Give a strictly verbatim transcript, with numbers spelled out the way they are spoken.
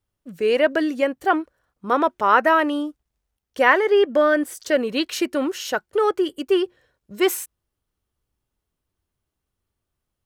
वेरबल्यन्त्रं मम पादानि, क्यालरीबर्न्स् च निरीक्षितुं शक्नोति इति विस्